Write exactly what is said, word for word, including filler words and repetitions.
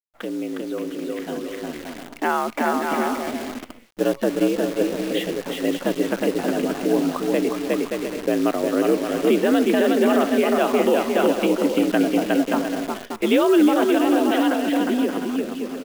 من زوج دراسة أشهدت الشركات تركز على ما هو مختلف بين المرأة والرجل في زمن كانت المرأة في عندها خضوع خمسين ستين سنة. اليوم المرأة في عندها مشاركة شديدة